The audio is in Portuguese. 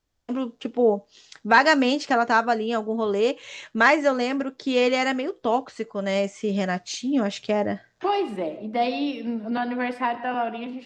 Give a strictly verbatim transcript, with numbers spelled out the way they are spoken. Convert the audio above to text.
lembro, tipo, vagamente que ela tava ali em algum rolê, mas eu lembro que ele era meio tóxico, né? Esse Renatinho, acho que era. Pois é, e daí no aniversário da Laurinha a gente